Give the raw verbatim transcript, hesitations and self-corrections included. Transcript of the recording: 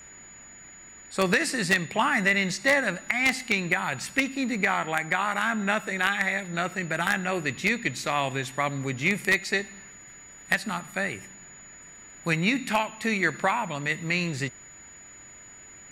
So this is implying that instead of asking God, speaking to God like, God, I'm nothing, I have nothing, but I know that you could solve this problem. Would you fix it? That's not faith. When you talk to your problem, it means that